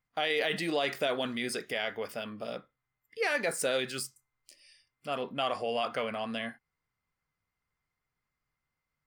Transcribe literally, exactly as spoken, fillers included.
I, I do like that one music gag with him, but yeah, I guess so. Just not a, not a whole lot going on there.